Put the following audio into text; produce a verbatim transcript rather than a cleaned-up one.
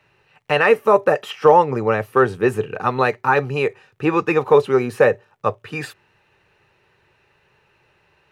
And I felt that strongly when I first visited. I'm like, I'm here. People think of Costa Rica, like you said, a peaceful